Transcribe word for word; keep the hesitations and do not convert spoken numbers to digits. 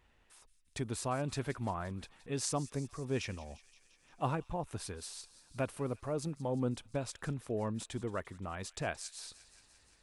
To the scientific mind is something provisional, a hypothesis that for the present moment best conforms to the recognized tests.